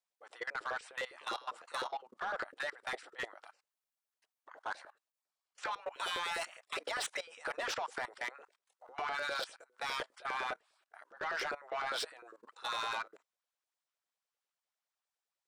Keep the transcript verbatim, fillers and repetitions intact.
with the University of Alberta. David, thanks for being with us. My pleasure. So, uh, I guess the initial thinking was that uh, Prigozhin was in, uh,